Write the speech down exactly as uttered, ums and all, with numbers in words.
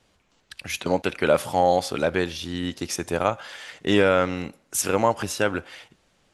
justement peut-être que la France, la Belgique, et cetera. Et euh, c'est vraiment appréciable.